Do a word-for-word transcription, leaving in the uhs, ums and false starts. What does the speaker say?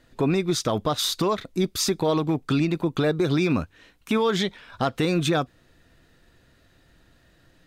Comigo está o pastor e psicólogo clínico Kleber Lima, que hoje atende a